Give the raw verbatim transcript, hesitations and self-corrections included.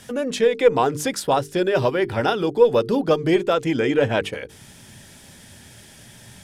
આનંદ છે કે માનસિક સ્વાસ્થ્યને હવે ઘણા લોકો વધુ ગંભીરતાથી લઈ રહ્યા છે.